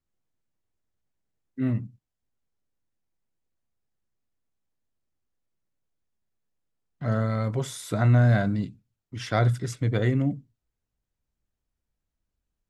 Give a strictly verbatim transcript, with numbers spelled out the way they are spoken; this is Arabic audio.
امم. آه بص انا يعني مش عارف اسمي بعينه.